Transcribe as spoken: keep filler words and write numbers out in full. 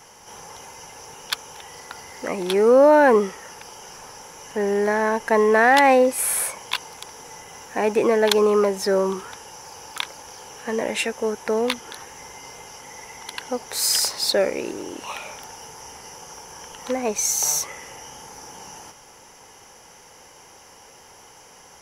Ayun. Hala, ka nice. Ay, di na lagi ni ma-zoom. Ano na siya kutob? Oops, sorry. Nice.